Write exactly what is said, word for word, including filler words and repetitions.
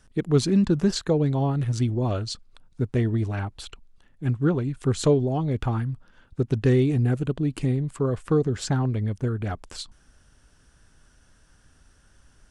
It was into this going on as he was that they relapsed, and really for so long a time that the day inevitably came for a further sounding of their depths.